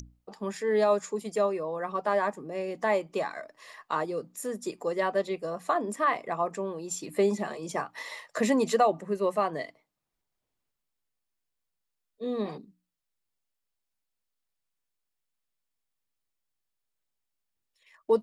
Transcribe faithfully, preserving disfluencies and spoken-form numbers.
同事要出去郊游，然后大家准备带点儿啊，有自己国家的这个饭菜，然后中午一起分享一下。可是你知道我不会做饭的。嗯，我